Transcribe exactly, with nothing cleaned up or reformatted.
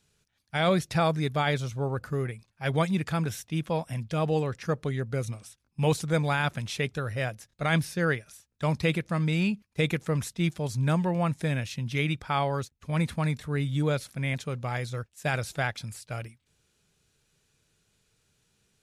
I always tell the advisors we're recruiting, I want you to come to Stifel and double or triple your business. Most of them laugh and shake their heads, but I'm serious. Don't take it from me. Take it from Stifel's number one finish in J D Power's twenty twenty-three U S Financial Advisor Satisfaction Study.